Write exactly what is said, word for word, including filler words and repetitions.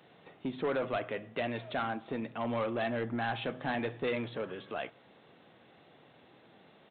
he's sort of like a Dennis Johnson, Elmore Leonard mashup kind of thing. So there's like